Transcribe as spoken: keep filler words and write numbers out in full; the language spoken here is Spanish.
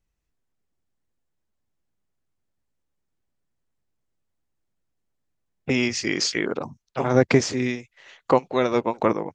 Sí, sí, sí, bro. La verdad que sí, concuerdo, concuerdo.